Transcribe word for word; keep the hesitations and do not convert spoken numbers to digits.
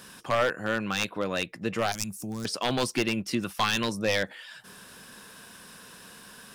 part. Her and Mike were like the driving force, almost getting to the finals there.